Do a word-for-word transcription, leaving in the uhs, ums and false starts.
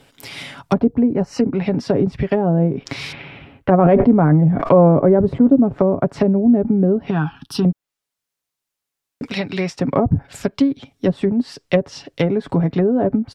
Og det blev jeg simpelthen så inspireret af. Der var rigtig mange, og, og jeg besluttede mig for at tage nogle af dem med her til en simpelthen læse dem op, fordi jeg synes, at alle skulle have glæde af dem.